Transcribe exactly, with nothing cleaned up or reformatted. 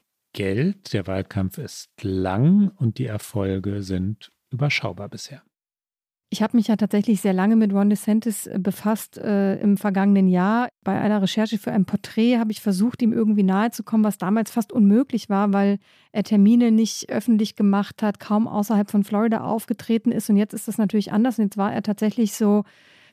Geld. Der Wahlkampf ist lang und die Erfolge sind überschaubar bisher. Ich habe mich ja tatsächlich sehr lange mit Ron DeSantis befasst äh, im vergangenen Jahr. Bei einer Recherche für ein Porträt habe ich versucht, ihm irgendwie nahe zu kommen, was damals fast unmöglich war, weil er Termine nicht öffentlich gemacht hat, kaum außerhalb von Florida aufgetreten ist. Und jetzt ist das natürlich anders. Und jetzt war er tatsächlich so